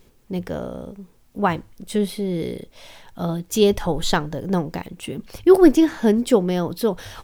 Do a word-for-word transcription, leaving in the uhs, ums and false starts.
那个外就是呃街头上的那种感觉，因为我已经很久没有这种，